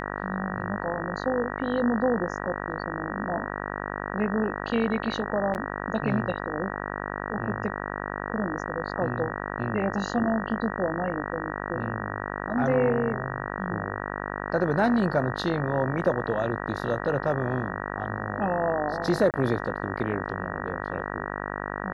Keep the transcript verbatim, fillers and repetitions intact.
うん、なんかあの、そう ピーエム どうですかっていうその、まあ、ウェブ経歴書からだけ見たうん。人がお送ってうん。くるんですけど、スカウト。うん、うで、ん。私その技術はないよと思って。うん。なんあで、のーうん。そう。例えば何人かのチームを見たことがあるっていう人だったら多分、ああのー小さいあ。プロジェクトだって受けれると思うので、おそらく。